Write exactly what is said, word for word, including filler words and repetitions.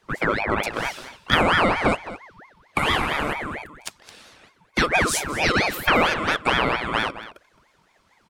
That was really fun.